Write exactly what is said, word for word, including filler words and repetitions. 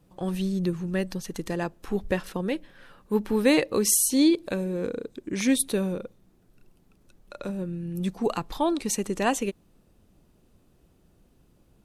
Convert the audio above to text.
envie de vous mettre dans cet état-là pour performer, vous pouvez aussi euh, juste euh, euh, du coup apprendre que cet état-là, c'est